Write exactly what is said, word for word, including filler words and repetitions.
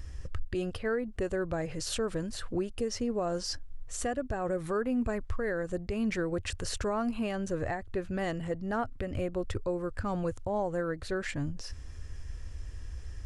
being carried thither by his servants, weak as he was, set about averting by prayer the danger which the strong hands of active men had not been able to overcome with all their exertions.